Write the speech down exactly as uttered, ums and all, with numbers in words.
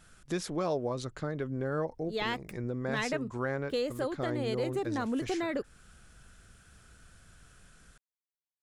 This well was a kind of narrow opening in the massive granite of the kind known as a fissure.